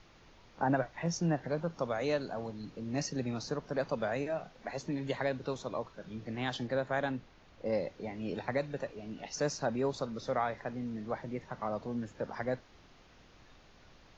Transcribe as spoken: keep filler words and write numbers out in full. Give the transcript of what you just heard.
انا بحس ان الحاجات الطبيعيه او ال- الناس اللي بيمثلوا بطريقه طبيعيه، بحس ان دي حاجات بتوصل اكتر. يمكن هي عشان كده فعلا آه، يعني الحاجات بتا... يعني احساسها بيوصل بسرعه، يخلي ان الواحد يضحك على طول، مش بتبقى حاجات